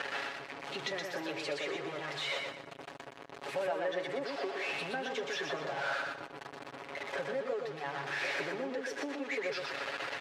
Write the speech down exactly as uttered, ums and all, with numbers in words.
I często nie chciał się ubierać. Wolał leżeć w łóżku i marzyć o przygodach. Pewnego dnia, gdy Mundek spóźnił się do szkoły,